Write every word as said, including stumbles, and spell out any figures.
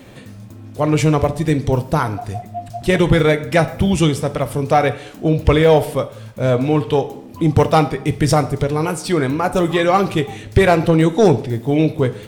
quando c'è una partita importante. Chiedo per Gattuso, che sta per affrontare un playoff eh, molto importante e pesante per la nazione, ma te lo chiedo anche per Antonio Conte, che comunque